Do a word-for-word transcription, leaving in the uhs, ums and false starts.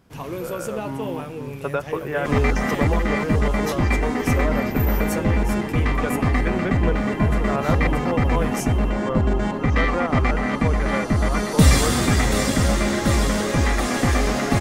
讨论说是不是要做完五年才有那个成本是可以马上。